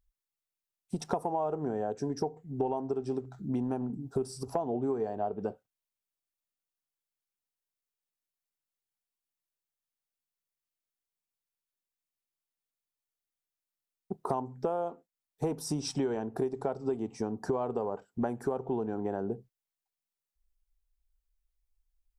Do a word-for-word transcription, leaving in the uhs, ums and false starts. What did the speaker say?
hiç kafam ağrımıyor ya. Çünkü çok dolandırıcılık, bilmem hırsızlık falan oluyor yani harbiden. Kampta hepsi işliyor yani. Kredi kartı da geçiyorsun. Q R da var. Ben Q R kullanıyorum genelde.